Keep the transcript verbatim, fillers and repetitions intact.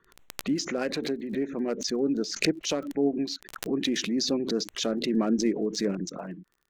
Dies leitete die Deformation des Kiptschak-Bogens und die Schließung des Chanty-Mansi-Ozeans ein.